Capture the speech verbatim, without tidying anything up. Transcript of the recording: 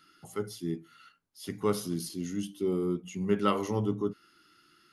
En fait, c'est, c'est quoi? C'est, c'est juste, euh, tu mets de l'argent de côté